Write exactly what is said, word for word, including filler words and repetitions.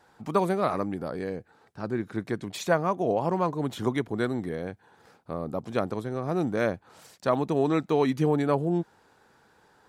나쁘다고 생각 안 합니다. 예, 다들 그렇게 좀 치장하고 하루만큼은 즐겁게 보내는 게 어, 나쁘지 않다고 생각하는데 자, 아무튼 오늘 또 이태원이나 홍